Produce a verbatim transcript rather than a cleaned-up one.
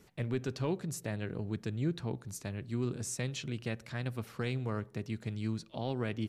And with the token standard, or with the new token standard, you will essentially get kind of a framework that you can use already